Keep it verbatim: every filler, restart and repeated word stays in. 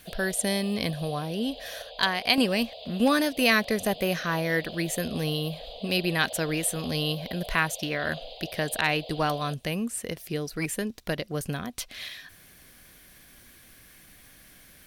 person in Hawaii. Uh, anyway, one of the actors that they hired recently, maybe not so recently, in the past year, because I dwell on things, it feels recent, but it was not.